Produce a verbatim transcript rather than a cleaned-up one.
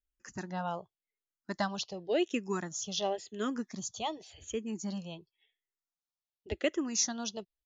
торговал, потому что в бойкий город съезжалось много крестьян из соседних деревень. Да к этому еще нужно